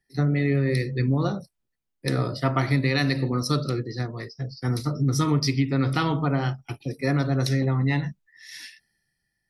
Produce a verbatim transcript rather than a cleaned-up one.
está medio de, de moda, pero ya para gente grande como nosotros, ¿viste? Ya, pues, ya, ya no, so- no somos chiquitos, no estamos para hasta quedarnos hasta las seis de la mañana.